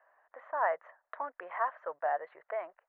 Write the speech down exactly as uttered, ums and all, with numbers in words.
Besides, 'twon't be half so bad as you think.